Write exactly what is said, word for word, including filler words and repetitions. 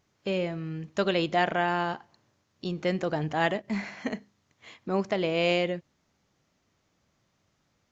Em, toco la guitarra, intento cantar, me gusta leer.